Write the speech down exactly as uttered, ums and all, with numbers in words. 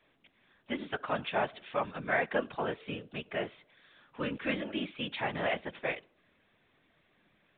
This is a contrast from American policy makers who increasingly see China as a threat.